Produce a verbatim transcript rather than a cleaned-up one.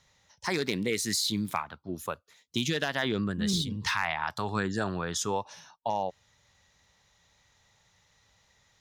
它有点类似心法的部分。的确大家原本的心态啊、嗯、都会认为说哦